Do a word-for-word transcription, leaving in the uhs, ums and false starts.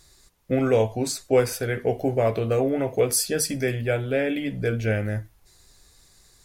Un locus può essere occupato da uno qualsiasi degli alleli del gene.